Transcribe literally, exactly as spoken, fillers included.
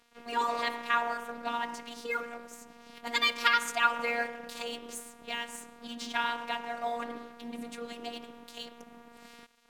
We all have power from God to be heroes. And then I passed out their capes. Yes, each child got their own individually made cape.